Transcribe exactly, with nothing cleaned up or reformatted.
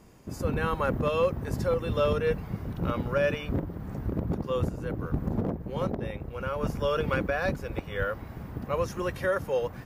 So now my boat is totally loaded. I'm ready to close the zipper. One thing, when I was loading my bags into here, I was really careful